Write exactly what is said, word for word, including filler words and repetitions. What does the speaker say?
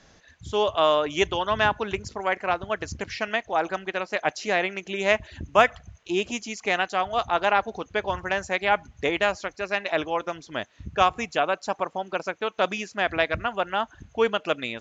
सो so, uh, ये दोनों मैं आपको लिंक्स प्रोवाइड करा दूंगा डिस्क्रिप्शन में। क्वालकॉम की तरफ से अच्छी हायरिंग निकली है, बट एक ही चीज कहना चाहूंगा, अगर आपको खुद पे कॉन्फिडेंस है कि आप डेटा स्ट्रक्चर्स एंड एल्गोरिथम्स में काफी ज्यादा अच्छा परफॉर्म कर सकते हो, तभी इसमें अप्लाई करना, वरना कोई मतलब नहीं है।